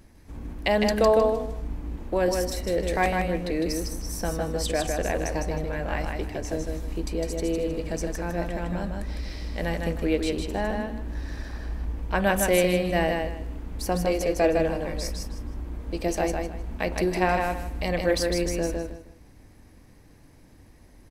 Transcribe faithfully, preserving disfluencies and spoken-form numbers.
end goal was to try and reduce some of the stress that I was having in my life because of P T S D and because of combat trauma, and I think we achieved that. I'm not saying that some days are better than others, because I, I do have anniversaries of